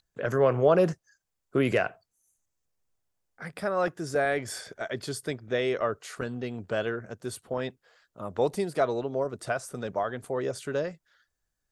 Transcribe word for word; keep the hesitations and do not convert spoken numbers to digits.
everyone wanted. Who you got? I kind of like the Zags. I just think they are trending better at this point. Uh, both teams got a little more of a test than they bargained for yesterday.